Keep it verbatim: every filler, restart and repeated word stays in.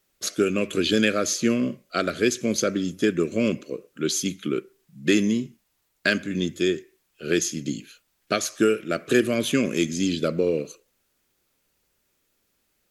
Parce que notre génération a la responsabilité de rompre le cycle déni, impunité, récidive. Parce que la prévention exige d'abord